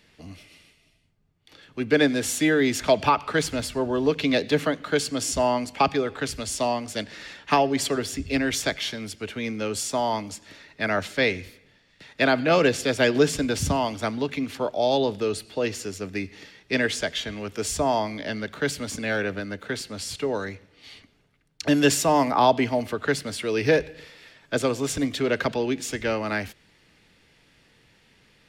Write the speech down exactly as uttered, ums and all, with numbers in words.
We've been in this series called Pop Christmas, where we're looking at different Christmas songs, popular Christmas songs, and how we sort of see intersections between those songs and our faith. And I've noticed as I listen to songs, I'm looking for all of those places of the intersection with the song and the Christmas narrative and the Christmas story. And this song, I'll Be Home for Christmas, really hit as I was listening to it a couple of weeks ago, and I